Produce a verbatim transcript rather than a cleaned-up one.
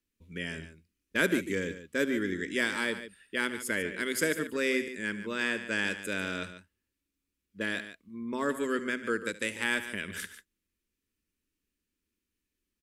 man, that'd be good. That'd be really great. Yeah, I yeah, I'm excited. I'm excited for Blade, and I'm glad that uh, that Marvel remembered that they have him.